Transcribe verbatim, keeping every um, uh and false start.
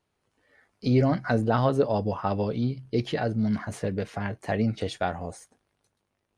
ایران از لحاظ آب و هوایی یکی از منحصر به فردترین کشورهاست.